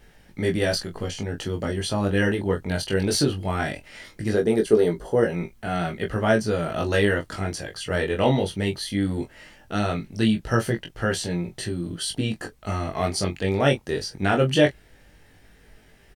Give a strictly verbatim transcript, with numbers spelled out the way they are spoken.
maybe ask a question or two about your solidarity work, Nestor. And this is why, because I think it's really important. Um, it provides a, a layer of context, right? It almost makes you um, the perfect person to speak uh, on something like this. Not object.